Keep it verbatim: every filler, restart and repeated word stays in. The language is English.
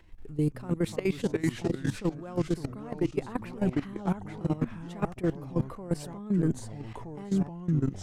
the conversations that so well described it. You actually have a chapter called Correspondence. And